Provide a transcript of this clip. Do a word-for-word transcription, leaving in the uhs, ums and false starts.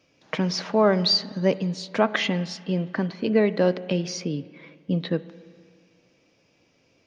transforms the instructions in configure dot A C into a